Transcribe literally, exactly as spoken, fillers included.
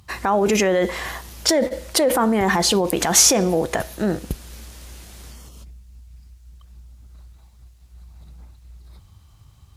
然后我就觉得这这方面还是我比较羡慕的，嗯。